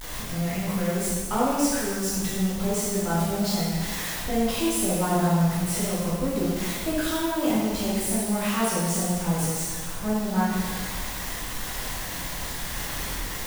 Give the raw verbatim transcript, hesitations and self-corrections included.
When you're in cruise, always cruise between the places above mentioned, but in case they lie down considerable rigging, they commonly undertake some more hazardous enterprises, or not